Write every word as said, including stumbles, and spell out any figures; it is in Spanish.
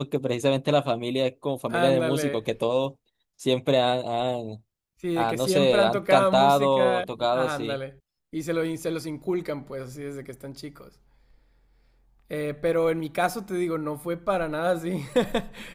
porque precisamente la familia es como familia de músicos, Ándale. que todos siempre han, han, Sí, de han, que no siempre sé, han han tocado cantado, música. tocado, sí. Ándale. Y se, lo, y se los inculcan, pues, así desde que están chicos. Eh, pero en mi caso, te digo, no fue para nada así.